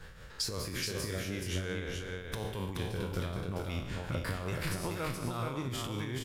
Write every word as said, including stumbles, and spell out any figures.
sú asi všetci radí, že toto bude teda nový král. Ja keď sa pozerám na hodiny štúdiu,